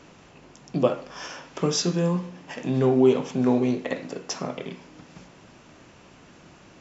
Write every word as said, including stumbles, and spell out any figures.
But Percival had no way of knowing at the time.